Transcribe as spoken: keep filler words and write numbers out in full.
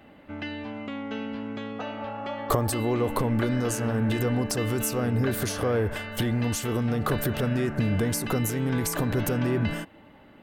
Konnte wohl auch kaum blinder sein, jeder Mutterwitz war ein Hilfeschrei. Fliegen umschwirren dein Kopf wie Planeten, denkst du kannst singen, liegst komplett daneben.